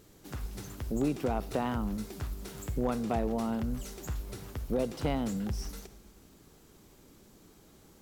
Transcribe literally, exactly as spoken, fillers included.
We drop down, one by one, red tens.